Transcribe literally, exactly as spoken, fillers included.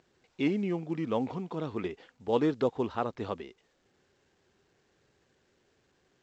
এই নিয়মগুলি লঙ্ঘন করা হলে বলের দখল হারাতে হবে।